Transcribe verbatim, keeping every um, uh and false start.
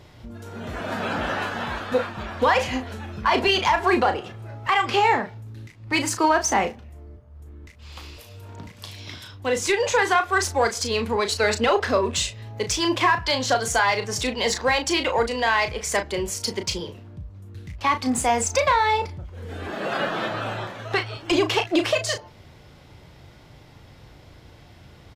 What? I beat everybody. I don't care. Read the school website. When a student tries out for a sports team for which there is no coach, the team captain shall decide if the student is granted or denied acceptance to the team. Captain says denied. But you can't, you can't just...